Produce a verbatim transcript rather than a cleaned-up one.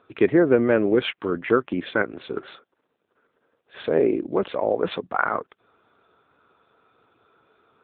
He could hear the men whisper jerky sentences. Say, what's all this about?